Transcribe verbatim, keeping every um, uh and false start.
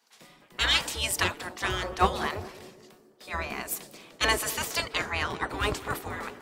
I teased Doctor John Dolan, here he is, and his assistant Ariel are going to perform